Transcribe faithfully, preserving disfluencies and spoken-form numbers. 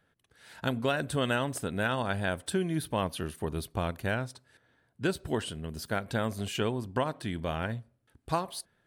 I'm glad to announce that now I have two new sponsors for this podcast. This portion of the Scott Townsend Show is brought to you by Pops